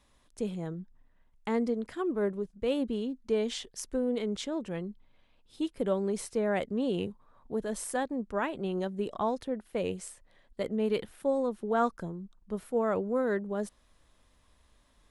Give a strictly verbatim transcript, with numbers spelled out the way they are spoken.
to him, and encumbered with baby, dish, spoon, and children, he could only stare at me with a sudden brightening of the altered face that made it full of welcome before a word was